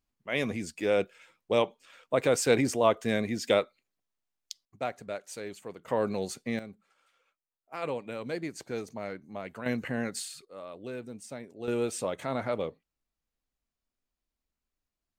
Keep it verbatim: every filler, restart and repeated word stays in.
man, he's good. Well, like I said, he's locked in. He's got back-to-back saves for the Cardinals. And I don't know, maybe it's because my, my grandparents uh, lived in Saint Louis. So I kind of have a,